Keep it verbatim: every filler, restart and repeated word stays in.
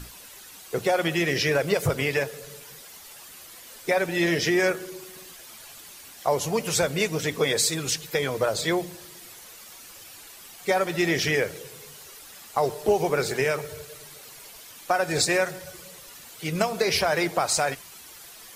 Eu quero me dirigir à minha família, quero me dirigir aos muitos amigos e conhecidos que tenho no Brasil, quero me dirigir ao povo brasileiro para dizer que não deixarei passar